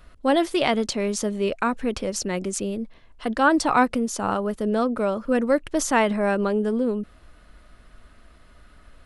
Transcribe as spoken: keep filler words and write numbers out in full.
One of the editors of the Operatives magazine had gone to Arkansas with a mill girl who had worked beside her among the loom.